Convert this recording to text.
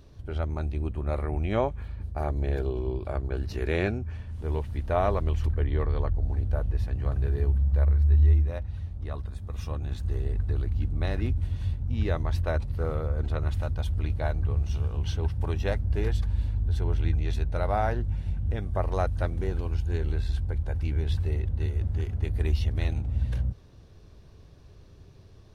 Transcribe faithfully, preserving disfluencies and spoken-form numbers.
Després hem mantingut una reunió amb el, amb el gerent de l'hospital, amb el superior de la comunitat de Sant Joan de Déu, Terres de Lleida, i altres persones de, de l'equip mèdic, i hem estat, eh, ens han estat explicant doncs, els seus projectes, les seues línies de treball. Hem parlat també doncs, de les expectatives de, de, de, de creixement